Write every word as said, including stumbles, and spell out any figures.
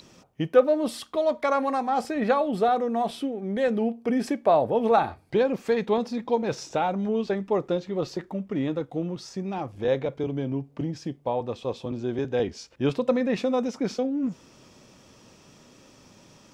Então vamos colocar a mão na massa e já usar o nosso menu principal. Vamos lá. Perfeito. Antes de começarmos, é importante que você compreenda como se navega pelo menu principal da sua Sony Z V dez. Eu estou também deixando na descrição um